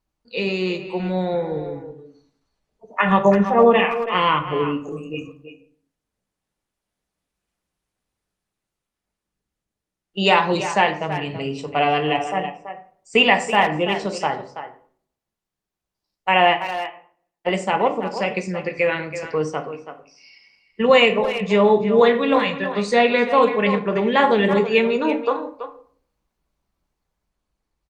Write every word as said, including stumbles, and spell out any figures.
eh, como, ajá, con un sabor a ajo, y, y ajo y sal también le echo para darle la sal. Sí, la sal, yo le echo sal. Para darle sabor, porque tú sabes que si no te quedan ese todo el sabor. Luego yo vuelvo y lo entro, entonces ahí le doy, por ejemplo, de un lado le doy diez minutos,